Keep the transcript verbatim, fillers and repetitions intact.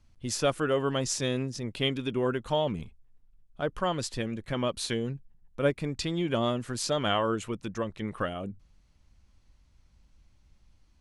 He suffered over my sins and came to the door to call me. I promised him to come up soon, but I continued on for some hours with the drunken crowd.